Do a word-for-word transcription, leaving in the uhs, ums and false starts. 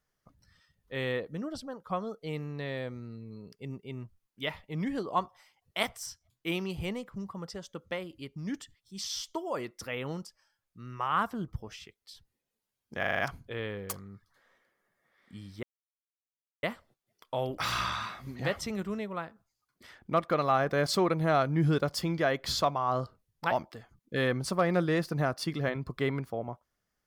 Øh, men nu er der simpelthen kommet en, øh, en, en, ja, en nyhed om, at Amy Hennig, hun kommer til at stå bag et nyt, historiedrevent Marvel-projekt. Ja. Øh, ja. Ja. Og ah, hvad ja. tænker du, Nikolaj? Not gonna lie, da jeg så den her nyhed, der tænkte jeg ikke så meget Nej. om det. Øh, men så var jeg inde og læse den her artikel herinde på Game Informer.